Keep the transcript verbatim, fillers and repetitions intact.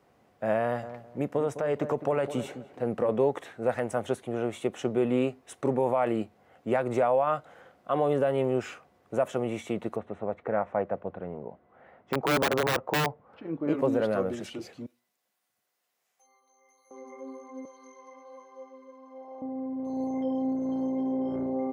E, mi pozostaje tylko polecić ten produkt. Zachęcam wszystkim, żebyście przybyli, spróbowali jak działa, a moim zdaniem już zawsze będziecie chcieli tylko stosować Creafight'a po treningu. Dziękuję bardzo, Marku. Dziękuję i pozdrawiamy wszystkich.